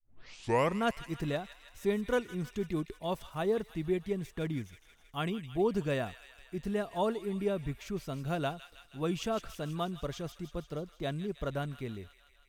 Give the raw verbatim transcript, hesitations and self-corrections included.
सारनाथ इथल्या central institute of higher Tibetan studies आणि बोध गया इथल्या ऑल इंडिया भिक्षू संघाला वैशाख सन्मान प्रशस्तीपत्र त्यांनी प्रदान केले.